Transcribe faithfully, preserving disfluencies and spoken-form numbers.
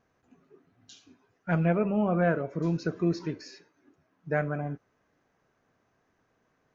I am never more aware of a room's acoustics than when I am